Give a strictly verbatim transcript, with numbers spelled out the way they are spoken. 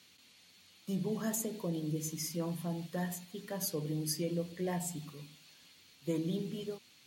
Dibújase con indecisión fantástica sobre un cielo clásico, de límpido